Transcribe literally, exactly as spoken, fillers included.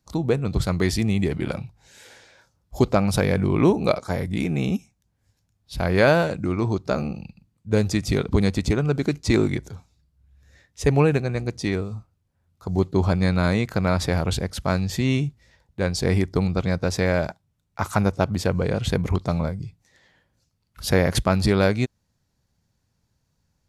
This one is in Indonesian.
tuh Ben untuk sampai sini, dia bilang. Hutang saya dulu nggak kayak gini. Saya dulu hutang dan cicil punya cicilan lebih kecil gitu. Saya mulai dengan yang kecil. Kebutuhannya naik karena saya harus ekspansi, dan saya hitung ternyata saya akan tetap bisa bayar, saya berhutang lagi. Saya ekspansi lagi,